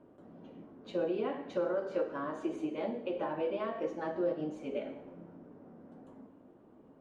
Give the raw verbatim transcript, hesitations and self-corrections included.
Txoriak txorrotxoka hasi ziren eta abereak esnatu egin ziren.